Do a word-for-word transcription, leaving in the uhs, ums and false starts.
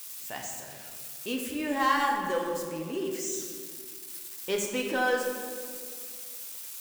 faster. If you have those beliefs, it's because